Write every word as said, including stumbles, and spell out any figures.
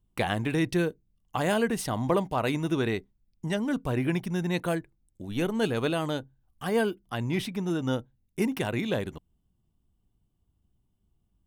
Candidate അയാളുടെ ശമ്പളം പറയുന്നതുവരെ ഞങ്ങൾ പരിഗണിക്കുന്നതിനേക്കാൾ ഉയർന്ന ലെവലാണ് അയാൾ അന്വേഷിക്കുന്നതെന്ന് എനിക്കറിയില്ലായിരുന്നു.